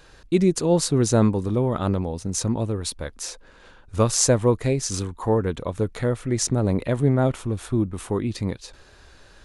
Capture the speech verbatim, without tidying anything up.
Idiots also resemble the lower animals in some other respects. Thus, several cases are recorded of their carefully smelling every mouthful of food before eating it.